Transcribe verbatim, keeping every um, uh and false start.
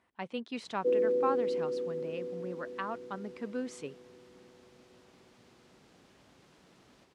I think you stopped at her father's house one day when we were out on the Kabousie.